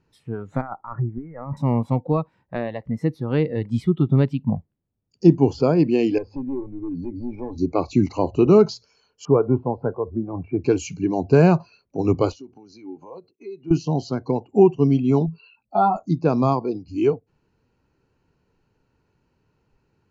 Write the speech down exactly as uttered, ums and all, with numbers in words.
va arriver, hein, sans, sans quoi euh, la Knesset serait euh, dissoute automatiquement. Et pour ça, eh bien, il a cédé aux nouvelles exigences des partis ultra-orthodoxes, soit deux cent cinquante millions de shekels supplémentaires pour ne pas s'opposer au vote, et deux cent cinquante autres millions à Itamar Ben-Gvir